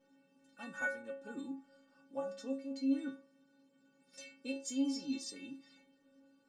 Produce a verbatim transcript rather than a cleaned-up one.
I'm having a poo while talking to you. It's easy, you see.